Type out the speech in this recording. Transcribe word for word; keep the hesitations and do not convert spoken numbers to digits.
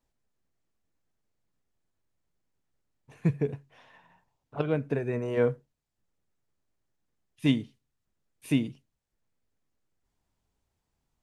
Algo entretenido. Sí, sí.